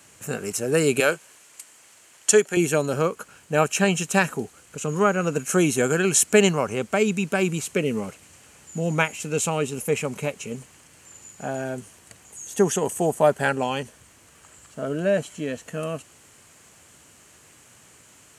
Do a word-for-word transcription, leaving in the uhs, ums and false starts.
Definitely. So there you go. Two peas on the hook. Now I've changed the tackle because I'm right under the trees here. I've got a little spinning rod here. Baby, baby spinning rod. More matched to the size of the fish I'm catching. Um, still sort of four or five pound line. So let's just cast.